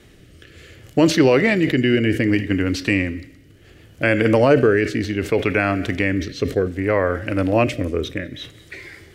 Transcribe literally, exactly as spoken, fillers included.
Once you log in, you can do anything that you can do in Steam. And in the library, it's easy to filter down to games that support V R and then launch one of those games.